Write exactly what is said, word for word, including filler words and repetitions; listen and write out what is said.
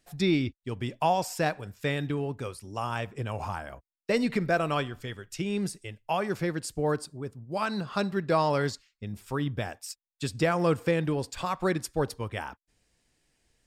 D, you'll be all set when FanDuel goes live in Ohio. Then you can bet on all your favorite teams in all your favorite sports with one hundred dollars in free bets. Just download FanDuel's top-rated sportsbook app.